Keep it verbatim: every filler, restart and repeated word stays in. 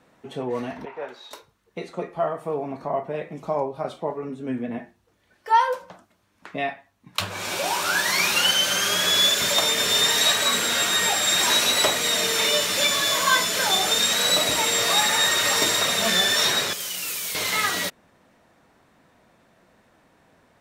tool on it because it's quite powerful on the carpet and Cole has problems moving it. Go! Yeah.